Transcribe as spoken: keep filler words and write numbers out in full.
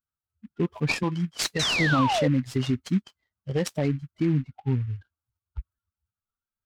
D'autres cholis dispersés dans les chaînes exégétiques restent à éditer ou découvrir.